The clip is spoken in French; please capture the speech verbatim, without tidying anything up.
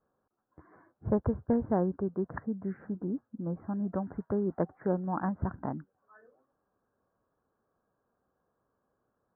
Cette espèce a été décrite du Chili, mais son identité est actuellement incertaine.